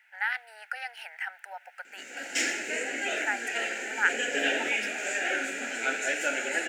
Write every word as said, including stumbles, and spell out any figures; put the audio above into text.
หน้านี้ก็ยังเห็นทำตัวปกติใครจะรู้ล่ะ